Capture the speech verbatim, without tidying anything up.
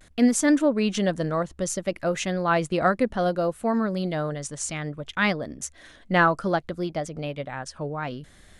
In the central region of the North Pacific Ocean lies the archipelago formerly known as the Sandwich Islands, now collectively designated as Hawaii.